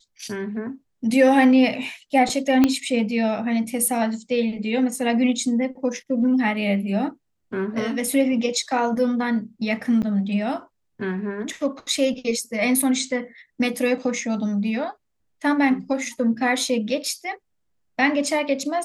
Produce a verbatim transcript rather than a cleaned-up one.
Hı hı. Diyor hani gerçekten hiçbir şey diyor hani tesadüf değil diyor. Mesela gün içinde koşturdum her yere diyor. Hı Ee, hı. ve sürekli geç kaldığımdan yakındım diyor. Hı hı. Çok şey geçti. En son işte metroya koşuyordum diyor. Tam ben koştum karşıya geçtim. Ben geçer geçmez